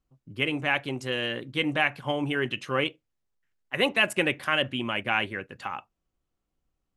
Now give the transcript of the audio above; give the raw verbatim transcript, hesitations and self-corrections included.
getting back into getting back home here in Detroit. I think that's going to kind of be my guy here at the top.